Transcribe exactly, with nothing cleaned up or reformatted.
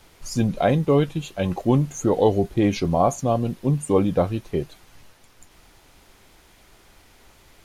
sind eindeutig ein Grund für europäische Maßnahmen und Solidarität.